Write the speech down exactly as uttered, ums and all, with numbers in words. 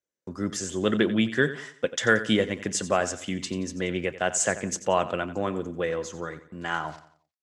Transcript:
groups is a little bit weaker, but Turkey, I think, could surprise a few teams, maybe get that second spot. But I'm going with Wales right now.